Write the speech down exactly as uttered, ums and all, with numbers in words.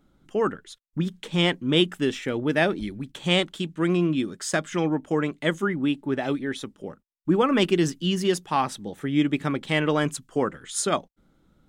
Reporters, we can't make this show without you. We can't keep bringing you exceptional reporting every week without your support. We want to make it as easy as possible for you to become a Canada Land supporter. So,